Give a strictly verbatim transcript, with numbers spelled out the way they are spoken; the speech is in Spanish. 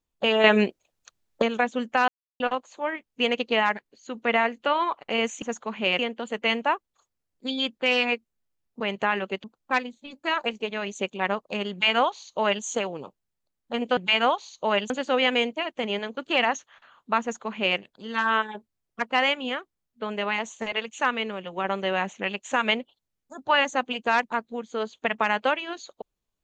Em, el resultado de Oxford tiene que quedar súper alto, es si se escoger ciento setenta y te cuenta lo que tú califica, el que yo hice, claro, el B dos o el C uno. Entonces, B dos o el... Entonces, obviamente, teniendo en que tú quieras, vas a escoger la academia donde vayas a hacer el examen o el lugar donde vayas a hacer el examen. Tú puedes aplicar a cursos preparatorios